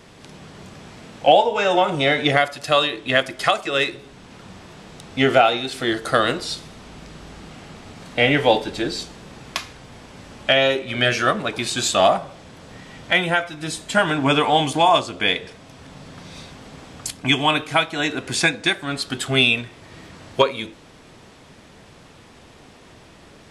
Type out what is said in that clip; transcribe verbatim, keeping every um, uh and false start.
All the way along here, you have to tell you, you have to calculate your values for your currents and your voltages. And you measure them like you just saw, and you have to determine whether Ohm's law is obeyed. You'll want to calculate the percent difference between what you